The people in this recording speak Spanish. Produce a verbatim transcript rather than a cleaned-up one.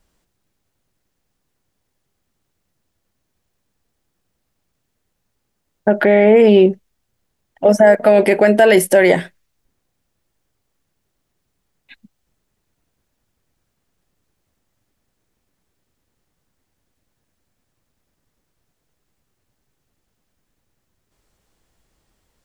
Ok. O sea, como que cuenta la historia.